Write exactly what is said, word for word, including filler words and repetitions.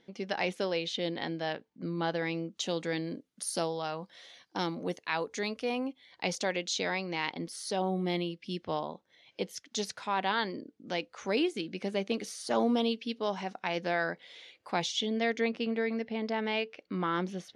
through the isolation and the mothering children solo um, without drinking, I started sharing that, and so many people, it's just caught on like crazy, because I think so many people have either questioned their drinking during the pandemic, moms